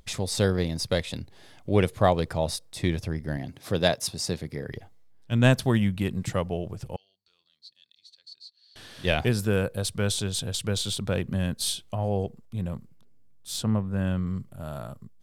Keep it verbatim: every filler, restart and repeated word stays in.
actual survey inspection would have probably cost two to three grand for that specific area. And that's where you get in trouble with old buildings in East Texas. Yeah. Is the asbestos, asbestos abatements, all, you know, some of them uh,